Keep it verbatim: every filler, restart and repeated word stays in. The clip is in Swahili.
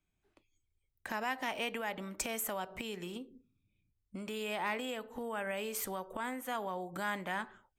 Kabaka Edward Mutesa wa pili ndiye aliyekuwa rais wa kwanza wa Uganda